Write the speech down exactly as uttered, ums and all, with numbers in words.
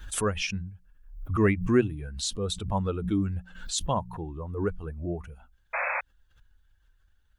freshened. A great brilliance burst upon the lagoon, sparkled on the rippling water.